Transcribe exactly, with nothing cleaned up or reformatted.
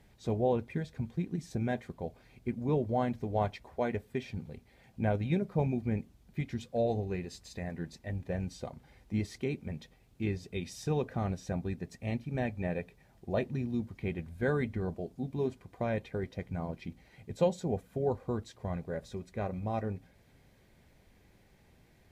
So while it appears completely symmetrical, it will wind the watch quite efficiently. Now the Unico movement features all the latest standards and then some. The escapement is a silicon assembly that's anti-magnetic, lightly lubricated, very durable, Hublot's proprietary technology. It's also a four hertz chronograph, so it's got a modern